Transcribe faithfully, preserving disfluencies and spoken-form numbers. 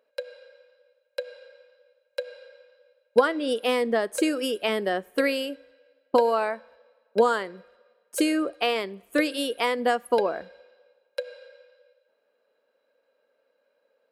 One E and a two E and a three, four, one, two and three E and a four.